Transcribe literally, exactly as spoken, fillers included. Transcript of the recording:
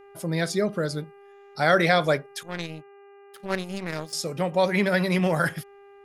from the S E O president, I already have like twenty, twenty emails, so don't bother emailing anymore.